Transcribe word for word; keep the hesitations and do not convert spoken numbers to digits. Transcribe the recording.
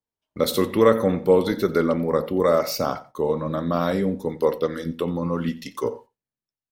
La struttura composite della muratura a sacco non ha mai un comportamento monolitico.